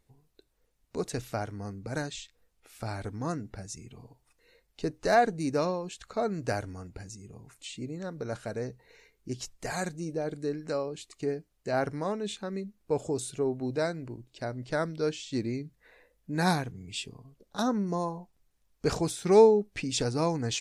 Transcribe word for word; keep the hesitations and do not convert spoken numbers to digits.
بت فرمان برش فرمان پذیرفت، که دردی داشت کان درمان پذیرفت. شیرین هم بالاخره یک دردی در دل داشت که درمانش همین با خسرو بودن بود. کم کم داشت شیرین نرم می شد، اما به خسرو پیش از آنش